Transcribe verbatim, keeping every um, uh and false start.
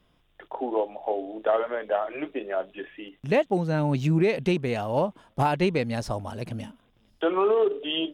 တစ်ခုတော့မဟုတ်ဘူးဒါပေမဲ့ဒါအနုပညာပစ္စည်းလက်ပုံစံကိုယူတဲ့အတိတ်ပဲရောဘာအတိတ်ပဲများဆောင်ပါလဲခင်ဗျကျွန်တော်တို့ဒီ